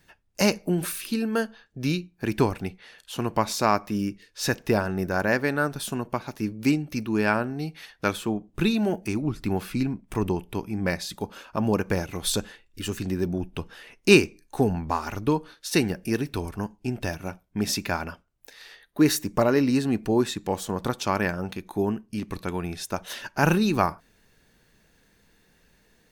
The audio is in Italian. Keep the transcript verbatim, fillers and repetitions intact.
È un film di ritorni. Sono passati sette anni da Revenant, sono passati ventidue anni dal suo primo e ultimo film prodotto in Messico, Amore Perros, il suo film di debutto, e con Bardo segna il ritorno in terra messicana. Questi parallelismi poi si possono tracciare anche con il protagonista. Arriva